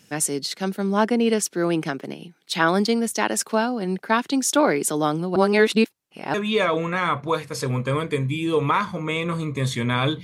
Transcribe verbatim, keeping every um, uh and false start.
Message come from Lagunitas Brewing Company, challenging the status quo and crafting stories along the way. Había una apuesta, según tengo entendido, más o menos intencional